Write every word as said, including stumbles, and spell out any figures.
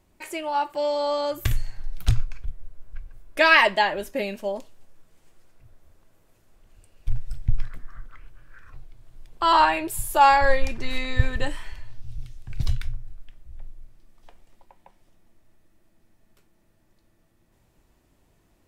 Waxing waffles. God, that was painful. I'm sorry, dude.